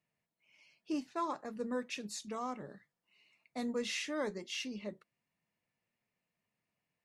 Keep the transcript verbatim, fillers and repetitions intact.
He thought of the merchant's daughter, and was sure that she had